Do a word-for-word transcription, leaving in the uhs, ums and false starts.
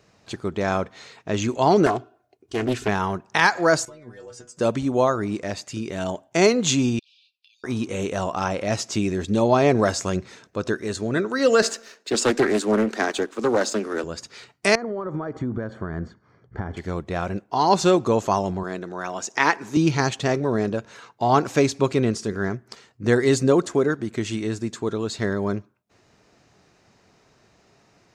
Jericho Dowd, as you all know, can be found at Wrestling Realist. It's W R E S T L N G E A L I S T. There's no I in wrestling, but there is one in Realist, just like there is one in Patrick for the Wrestling Realist. And one of my two best friends, Patrick O'Dowd. And also go follow Miranda Morales at the hashtag Miranda on Facebook and Instagram. There is no Twitter because she is the Twitterless heroine.